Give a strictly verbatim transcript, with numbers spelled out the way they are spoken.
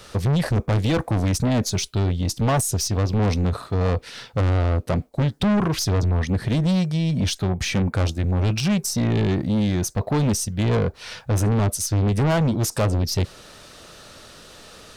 В них на поверку выясняется, что есть масса всевозможных э, э, там, культур, всевозможных религий, и что, в общем, каждый может жить и, и спокойно себе заниматься своими делами, высказывать всякие